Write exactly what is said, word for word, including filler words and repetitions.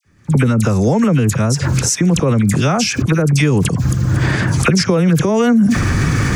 בין הדרום למרכז, לשים אותו על המגרש ולאתגר אותו. אבל אם שואלים את אורן,